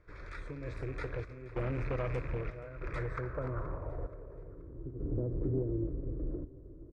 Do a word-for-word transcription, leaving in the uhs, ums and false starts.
sume strice kasnije da oni to rabe položaja, ali se upanja gospodarski dio.